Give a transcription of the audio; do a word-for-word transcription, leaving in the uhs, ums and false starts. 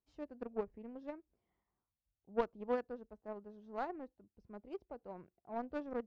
Еще это другой фильм уже. Вот, его я тоже поставила даже желаемое, чтобы посмотреть потом. Он тоже вроде